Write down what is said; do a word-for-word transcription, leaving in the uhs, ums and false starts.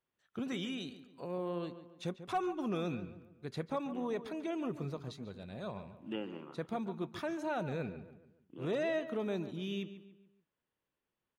그런데 이 어, 재판부는 그러니까 재판부의 판결문을 분석하신 거잖아요. 네. 재판부 그 판사는 네. 왜 그러면 이